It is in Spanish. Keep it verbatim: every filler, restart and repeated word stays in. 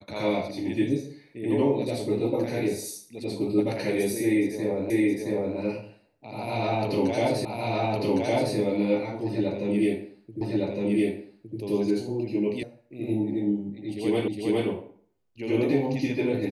acaba, ¿sí me entiendes? Eh, no, las cuentas bancarias, las cuentas bancarias se, se van, se, se van a, a, a troncar, a, a troncar, se van a, a congelar también, congelar también. Entonces, como que uno piensa en, en, en que, bueno, que bueno, yo no tengo un kit de emergencia